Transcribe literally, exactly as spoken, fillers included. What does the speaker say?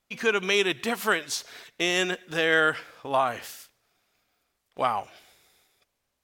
he could have made a difference in their life. Wow.